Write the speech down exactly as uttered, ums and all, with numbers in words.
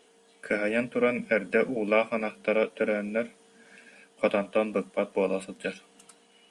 Кыһайан туран эрдэ уулаах ынахтара төрөөннөр хотонтон быкпат буола сылдьар